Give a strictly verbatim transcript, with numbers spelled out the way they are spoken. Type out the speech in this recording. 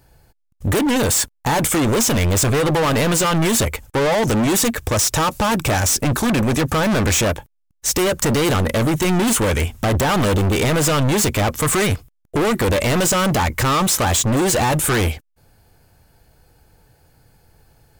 Good news! Ad-free listening is available on Amazon Music for all the music plus top podcasts included with your Prime membership. Stay up to date on everything newsworthy by downloading the Amazon Music app for free, or go to amazon dot com slash news ad free.